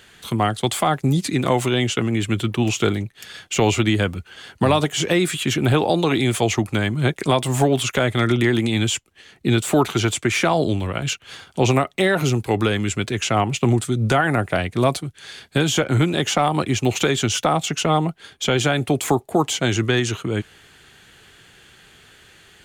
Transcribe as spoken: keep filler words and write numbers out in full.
gemaakt, wat vaak niet in overeenstemming is met de doelstelling zoals we die hebben. Maar laat ik eens eventjes een heel andere invalshoek nemen. Laten we bijvoorbeeld eens kijken naar de leerlingen in het, in het voortgezet speciaal onderwijs. Als er nou ergens een probleem is met examens, dan moeten we daar naar kijken. Laten we, he, hun examen is nog steeds een staatsexamen. Zij zijn tot voor kort zijn ze bezig geweest